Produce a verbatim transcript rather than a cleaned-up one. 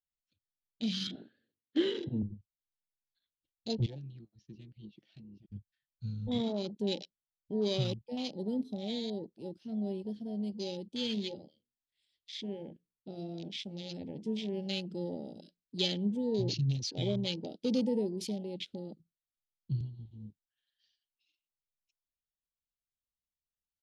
嗯，呃，我觉得你有时间可以去看一下。嗯，哦，对，我嗯，跟我跟朋友有看过一个他的那个电影，是呃什么来着？就是那个岩柱无限列车河的那个，对对对对，无限列车。嗯，